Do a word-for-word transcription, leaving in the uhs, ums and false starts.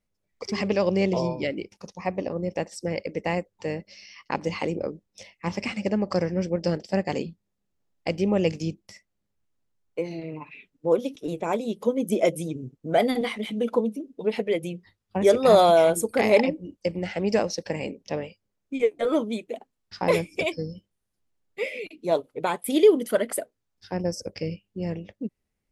كنت بحب الاغنيه اللي فيه، اه. يعني كنت بحب الاغنيه بتاعت اسمها بتاعت عبد الحليم قوي. على فكره احنا كده ما قررناش برضه هنتفرج على ايه، قديم ولا جديد؟ آه، بقول لك ايه، تعالي كوميدي قديم، بما اننا نحن بنحب الكوميدي وبنحب القديم. خلاص يبقى عبد يلا الحليم، سكر آه، هانم. ابن ابن حميدو او سكر هانم، تمام. يلا بينا. خلاص اوكي. يلا ابعتيلي ونتفرج سوا. خلاص اوكي يلا.